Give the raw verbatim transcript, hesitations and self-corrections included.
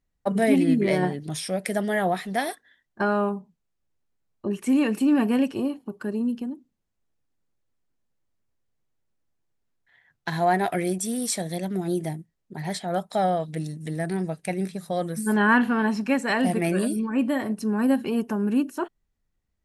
كبر ال- قلتيلي. المشروع كده مرة واحدة. اه قلتيلي قلتيلي مجالك ايه؟ فكريني كده. هو انا اوريدي شغالة معيدة، ملهاش علاقة بال... باللي انا بتكلم فيه ما خالص. انا عارفه، ما انا عشان كده سالتك. فاهماني؟ معيده؟ انت معيده في ايه؟ تمريض صح؟